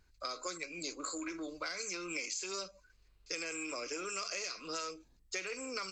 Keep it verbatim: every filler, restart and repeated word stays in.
à, có những nhiều cái khu để buôn bán như ngày xưa, cho nên mọi thứ nó ế ẩm hơn. Cho đến năm